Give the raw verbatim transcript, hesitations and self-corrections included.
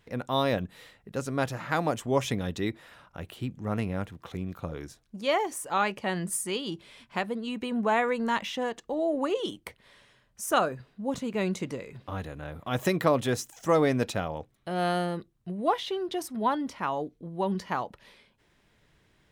An iron. It doesn't matter how much washing I do, I keep running out of clean clothes. Yes, I can see. Haven't you been wearing that shirt all week? So, what are you going to do? I don't know. I think I'll just throw in the towel. Um, washing just one towel won't help.